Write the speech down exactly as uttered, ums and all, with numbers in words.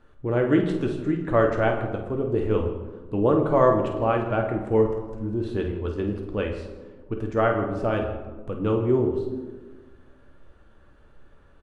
When I reached the streetcar track at the foot of the hill, the one car which plies back and forth through the city was in its place, with the driver beside it, but no mules.